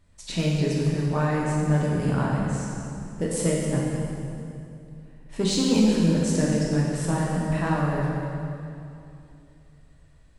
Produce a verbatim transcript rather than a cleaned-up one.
changes with her wise, motherly eyes, but said nothing, for she influenced others by the silent power of